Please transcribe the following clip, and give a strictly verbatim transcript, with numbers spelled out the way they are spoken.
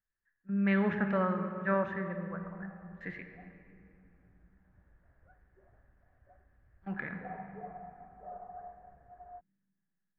Me gusta todo. Yo soy de muy buen comer. Sí, sí. Ok.